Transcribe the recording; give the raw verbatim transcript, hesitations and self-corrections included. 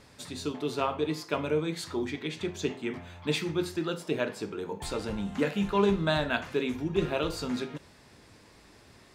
Jsou to záběry z kamerových zkoušek ještě předtím, než vůbec tyhle ty herci byli obsazený. Jakýkoliv jména, který Woody Harrelson řekne